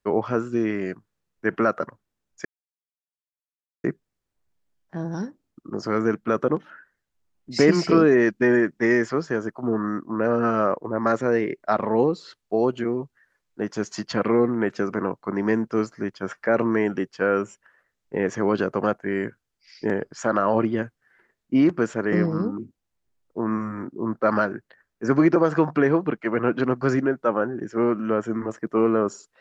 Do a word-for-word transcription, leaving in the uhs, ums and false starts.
hojas de, de plátano. ¿Sí? Ah, Las hojas del plátano. sí, Dentro sí. de, de- de eso se hace como un- una, una masa de arroz, pollo, le echas chicharrón, le echas, bueno, condimentos, le echas carne, le echas eh, cebolla, tomate, eh, zanahoria y pues sale Mm, un, un, un tamal. Es un poquito más complejo porque, bueno, yo no cocino el tamal, eso lo hacen más que todos los